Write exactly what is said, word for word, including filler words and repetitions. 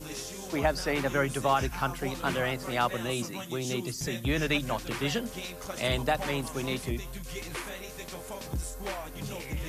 We have seen a very divided country under Anthony Albanese. We need to see unity, not division, and that means we need to